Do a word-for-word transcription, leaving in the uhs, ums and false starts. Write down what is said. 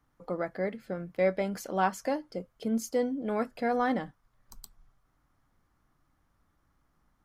record from Fairbanks, Alaska to Kinston, North Carolina.